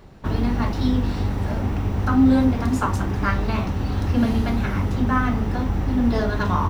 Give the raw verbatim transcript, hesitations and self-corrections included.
ด้วยนะคะที่ต้องเลื่อนไปตั้งสองสามครั้งแน่คือมันมีปัญหาที่บ้านก็เดิมๆอะค่ะหมอ